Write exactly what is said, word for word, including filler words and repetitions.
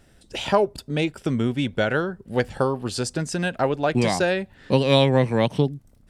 helped make the movie better with her resistance in it, I would like yeah. to say. And Anne resurrection.